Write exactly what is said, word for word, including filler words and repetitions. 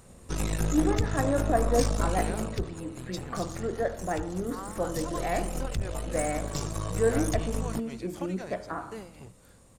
Even higher prices are likely to be concluded by news from the U S, where drilling activities is being stepped up.